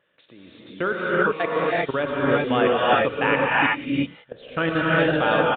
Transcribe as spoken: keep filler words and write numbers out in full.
Search for extraterrestrial life on the back seat as China sends out